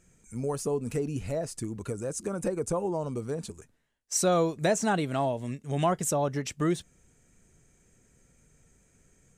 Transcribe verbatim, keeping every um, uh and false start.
more so than K D has to, because that's going to take a toll on him eventually. So that's not even all of them. Well, Marcus Aldridge, Bruce